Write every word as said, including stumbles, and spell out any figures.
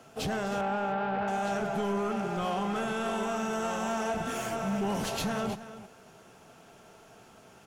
کردون نامرد محکم